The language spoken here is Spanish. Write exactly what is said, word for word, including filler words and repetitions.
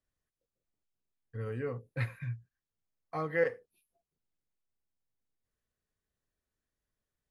creo yo. Aunque